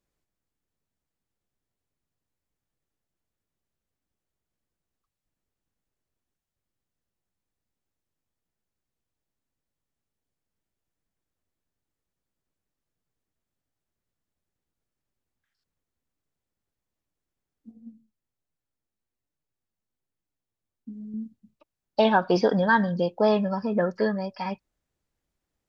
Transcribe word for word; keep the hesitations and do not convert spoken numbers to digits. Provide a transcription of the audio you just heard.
Ừ. Em hoặc ví dụ nếu mà mình về quê mình có thể đầu tư mấy cái